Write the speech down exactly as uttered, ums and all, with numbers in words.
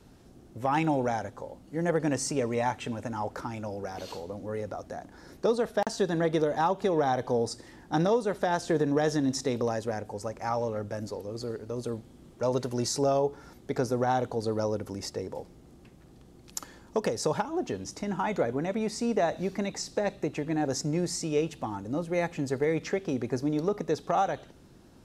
Vinyl radical. You're never going to see a reaction with an alkynyl radical. Don't worry about that. Those are faster than regular alkyl radicals, and those are faster than resonance stabilized radicals like allyl or benzyl. Those are, those are relatively slow because the radicals are relatively stable. Okay, so halogens, tin hydride, whenever you see that, you can expect that you're going to have a new C H bond. And those reactions are very tricky because when you look at this product,